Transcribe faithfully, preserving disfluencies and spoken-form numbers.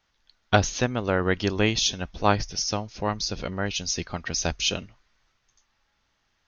A similar regulation applies to some forms of emergency contraception.